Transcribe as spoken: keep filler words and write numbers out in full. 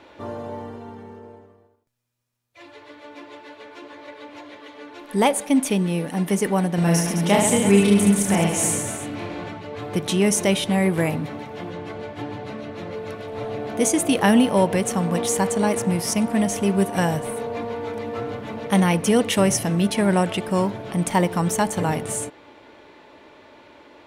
Let's continue and visit one of the most congested regions in space, the geostationary ring. This is the only orbit on which satellites move synchronously with Earth, an ideal choice for meteorological and telecom satellites.